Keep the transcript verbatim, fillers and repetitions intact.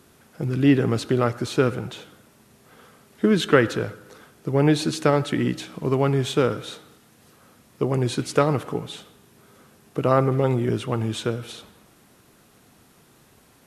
and the leader must be like the servant. Who is greater, the one who sits down to eat or the one who serves? The one who sits down, of course, but I am among you as one who serves.